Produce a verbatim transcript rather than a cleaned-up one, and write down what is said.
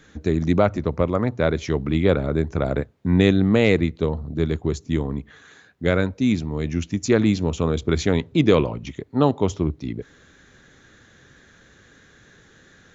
il dibattito parlamentare ci obbligherà ad entrare nel merito delle questioni. Garantismo e giustizialismo sono espressioni ideologiche, non costruttive.